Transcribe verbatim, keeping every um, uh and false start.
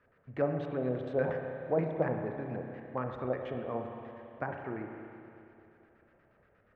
Gunslinger's uh, waistband, this, isn't it? My selection of battery